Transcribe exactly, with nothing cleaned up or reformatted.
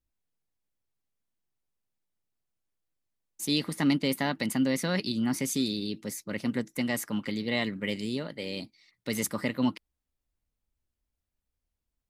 Sí, justamente estaba pensando eso y no sé si, pues, por ejemplo, tú tengas como que libre albedrío de, pues, de escoger como